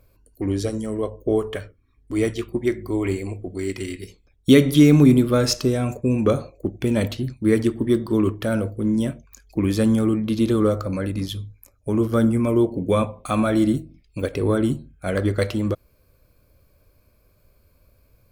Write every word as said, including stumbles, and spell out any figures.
ku luzannya lwa kwota bwe yagikubye ggoolo emu ku bwereere. Yaggyeemu Yunivasite ya Nkumba ku penalty bwe yagikubye ggoolo ttaano ku nnya ku luzannya oluddirira olw'akamalirizo oluvannyuma lw'okugwa amaliri nga tewali alabye katimba.